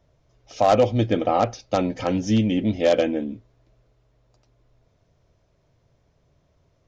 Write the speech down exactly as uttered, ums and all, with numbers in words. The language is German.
Fahr doch mit dem Rad, dann kann sie nebenher rennen.